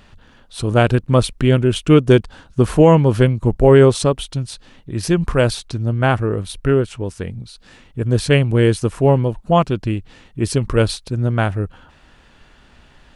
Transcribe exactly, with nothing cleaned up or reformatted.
so that it must be understood that the form of incorporeal substance is impressed in the matter of spiritual things, in the same way as the form of quantity is impressed in the matter